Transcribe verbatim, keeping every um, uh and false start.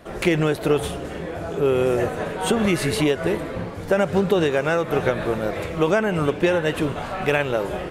Que nuestros eh, sub diecisiete están a punto de ganar otro campeonato. Lo ganan o lo pierdan, han hecho un gran labor.